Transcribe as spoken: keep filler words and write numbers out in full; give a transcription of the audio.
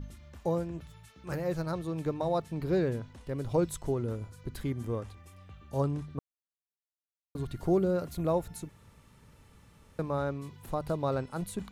Und meine Eltern haben so einen gemauerten Grill, der mit Holzkohle betrieben wird. Und man versucht die Kohle zum Laufen zu bringen. Meinem Vater mal ein Anzünd